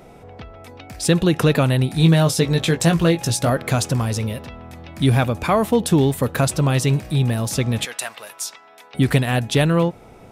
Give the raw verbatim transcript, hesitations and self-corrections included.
Simply click on any email signature template to start customizing it. You have a powerful tool for customizing email signature templates. You can add general,